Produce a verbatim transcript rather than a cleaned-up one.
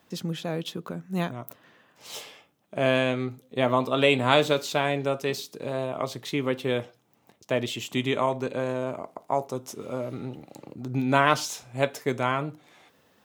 dus moest uitzoeken. Ja. Ja. Um, ja, want alleen huisarts zijn, dat is, uh, als ik zie wat je tijdens je studie al de, uh, altijd um, naast hebt gedaan.